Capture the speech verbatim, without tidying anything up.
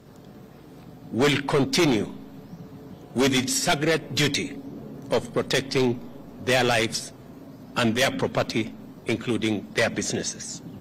will continue with its sacred duty of protecting their lives and their property, including their businesses.